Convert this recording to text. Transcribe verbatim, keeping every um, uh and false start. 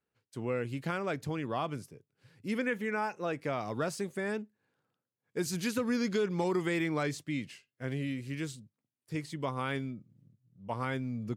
to where he kind of like Tony Robbins did. Even if you're not like a wrestling fan, it's just a really good motivating life speech. And he he just takes you behind behind the